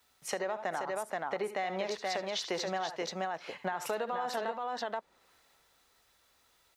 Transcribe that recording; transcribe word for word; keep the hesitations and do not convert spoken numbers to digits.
C devatenáct, tedy téměř před čtyřmi lety. Následovala řada